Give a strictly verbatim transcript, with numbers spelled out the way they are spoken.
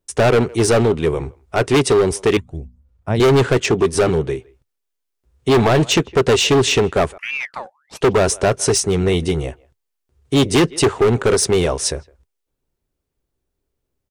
старым и занудливым», — ответил он старику. «А я не хочу быть занудой». И мальчик потащил щенка в чтобы остаться с ним наедине. И дед тихонько рассмеялся.